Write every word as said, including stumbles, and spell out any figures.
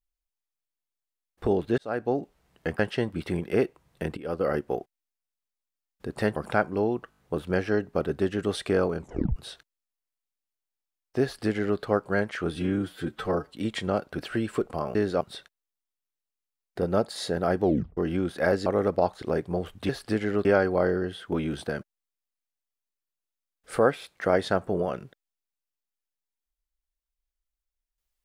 Pull this eye bolt and tension between it and the other eye bolt. The tension or clamp load was measured by the digital scale in pounds. This digital torque wrench was used to torque each nut to three foot-pounds. The nuts and eye bolt were used as out of the box like most digital D I wires will use them. First, try sample one.